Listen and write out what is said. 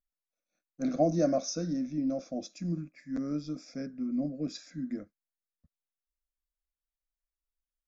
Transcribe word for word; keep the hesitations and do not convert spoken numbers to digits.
Elle grandit à Marseille et vit une enfance tumultueuse faite de nombreuses fugues.